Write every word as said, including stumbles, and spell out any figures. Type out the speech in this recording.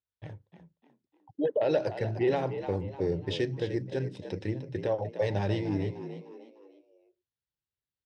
هو لا لا، كان بيلعب ب- بشدة جدا في التدريب بتاعه، باين عليه.